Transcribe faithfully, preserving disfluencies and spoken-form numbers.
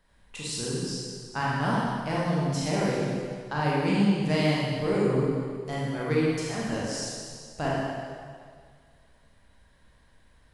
Anna, Ellen Terry, Irene Van Brugh, and Marie Tempest, but